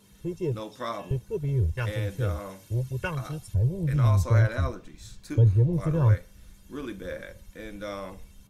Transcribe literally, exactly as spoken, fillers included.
推荐 no problem. 对个别有价证券无不当之财务利益关系。本节目资料 really bad and um